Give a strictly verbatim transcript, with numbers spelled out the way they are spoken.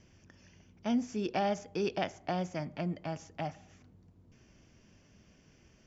N C S A X S and N S F